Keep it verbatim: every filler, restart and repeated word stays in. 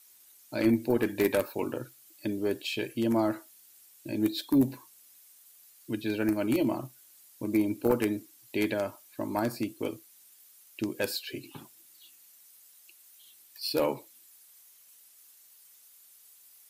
uh, imported data folder in which uh, E M R, in which Sqoop, which is running on E M R, will be importing data from MySQL to S three. So